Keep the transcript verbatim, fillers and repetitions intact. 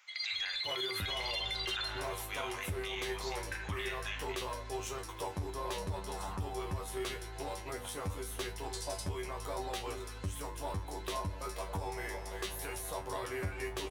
A jest da, nastał przyjemnikom Прият туда, уже кто куда Подохнули в азире плотных всех и свету От буйноголовых ждет воркута. Это коми, здесь собрали элиту.